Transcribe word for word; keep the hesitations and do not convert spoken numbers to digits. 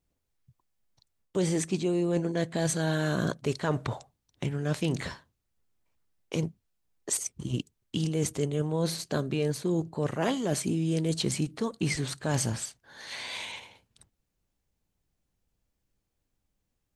Pues es que yo vivo en una casa de campo, en una finca. En- sí, y les tenemos también su corral, así bien hechecito, y sus casas.